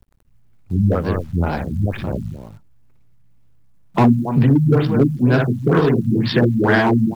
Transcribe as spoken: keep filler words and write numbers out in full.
Mother God, much more. Um, do you just necessarily send around